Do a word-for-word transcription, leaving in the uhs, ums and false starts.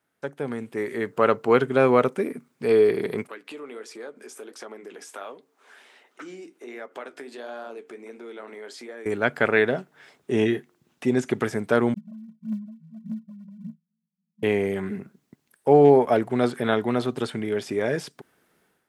Exactamente, eh, para poder graduarte eh, en cualquier universidad está el examen del estado y eh, aparte ya dependiendo de la universidad y de la carrera, eh, tienes que presentar un em, o algunas en algunas otras universidades.